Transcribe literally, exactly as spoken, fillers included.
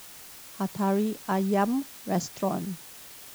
Hatari Ayam Restaurant